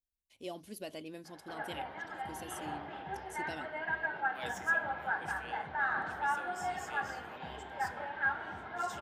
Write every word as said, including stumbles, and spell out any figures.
Et en plus, bah, tu as les mêmes centres d'intérêt. Je trouve que ça, c'est c'est pas mal. Ouais, c'est ça. Moi, je fais, je fais ça aussi. C'est c'est vraiment, je pense, euh,